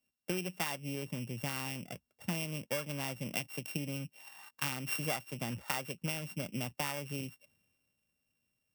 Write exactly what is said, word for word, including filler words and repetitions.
three to five years in design, planning, organizing, executing. Um, she's also done project management methodologies,